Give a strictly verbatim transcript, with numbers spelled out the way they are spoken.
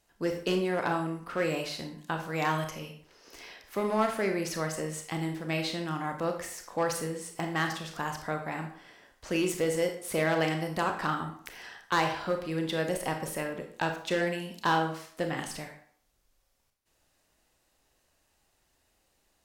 within your own creation of reality. For more free resources and information on our books, courses, and master's class program, please visit sarah landon dot com. I hope you enjoy this episode of Journey of the Master.